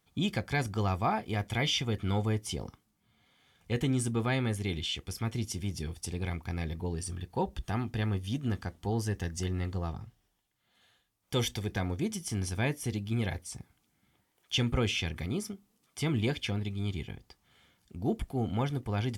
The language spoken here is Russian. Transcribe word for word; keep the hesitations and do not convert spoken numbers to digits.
и как раз голова и отращивает новое тело. Это незабываемое зрелище. Посмотрите видео в телеграм-канале «Голый землекоп», там прямо видно, как ползает отдельная голова. То, что вы там увидите, называется регенерация. Чем проще организм, тем легче он регенерирует. Губку можно положить